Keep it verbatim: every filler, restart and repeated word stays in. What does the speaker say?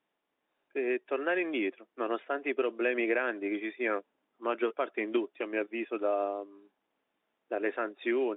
E tornare indietro, nonostante i problemi grandi che ci siano, la maggior parte indotti a mio avviso da, dalle sanzioni,